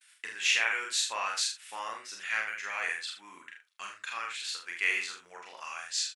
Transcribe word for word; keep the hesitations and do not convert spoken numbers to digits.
In the shadowed spots, fauns and hamadryads wooed, unconscious of the gaze of mortal eyes.